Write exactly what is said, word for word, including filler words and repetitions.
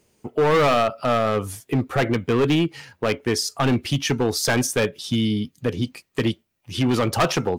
aura of impregnability, like this unimpeachable sense that he that he that he he was untouchable,